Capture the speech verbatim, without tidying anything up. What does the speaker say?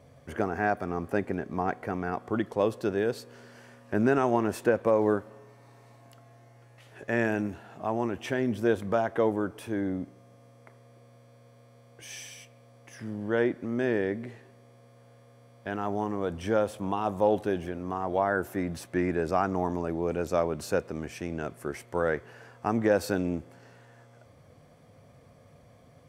is going to happen. I'm thinking it might come out pretty close to this. And then I want to step over and I want to change this back over to straight M I G, and I want to adjust my voltage and my wire feed speed as I normally would, as I would set the machine up for spray. I'm guessing